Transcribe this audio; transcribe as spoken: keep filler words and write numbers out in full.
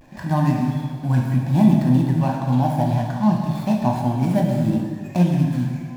Dans le lit, où elle fut bien étonnée de voir comment sa mère grand était faite en son déshabillé, elle lui dit